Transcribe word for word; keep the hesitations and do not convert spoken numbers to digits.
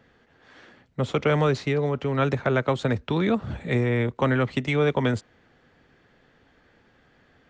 Nosotros hemos decidido como tribunal dejar la causa en estudio eh, con el objetivo de comenzar